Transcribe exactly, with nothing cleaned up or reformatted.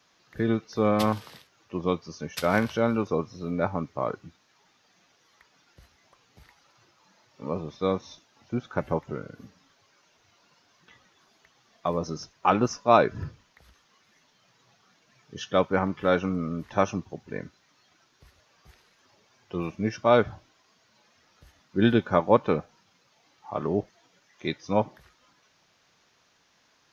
Pilze. Du sollst es nicht einstellen, du sollst es in der Hand behalten. Was ist das? Süßkartoffeln. Aber es ist alles reif. Ich glaube, wir haben gleich ein Taschenproblem. Das ist nicht reif. Wilde Karotte. Hallo? Geht's noch?